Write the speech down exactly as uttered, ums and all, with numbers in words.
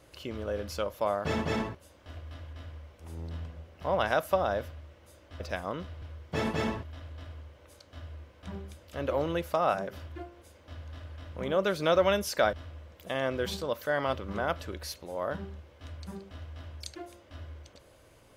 accumulated so far. Well, I have five. A town. And only five. We know there's another one in Sky. And there's still a fair amount of map to explore.